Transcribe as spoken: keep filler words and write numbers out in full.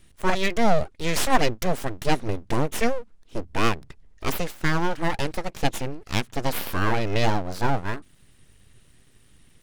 For you do, you surely do forgive me, don't you?" he begged, as he followed her into the kitchen after the sorry meal was over.